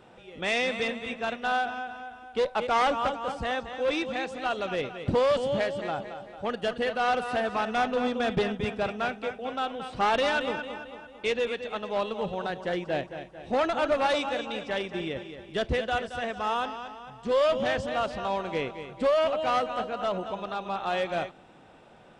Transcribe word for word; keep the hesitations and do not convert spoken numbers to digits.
मैं बेनती करना कि अकाल तख्त साहब कोई फैसला लवे, ठोस फैसला। हुण जथेदार साहबानां नूं भी मैं बेनती करना कि उन्हां नूं सारिआं नूं इहदे विच इनवॉल्व होना चाहिए। हुण अगवाई करनी चाहिए है। जथेदार साहबान जो फैसला सुनाउणगे, जो अकाल तख्त दा हुक्मनामा आएगा,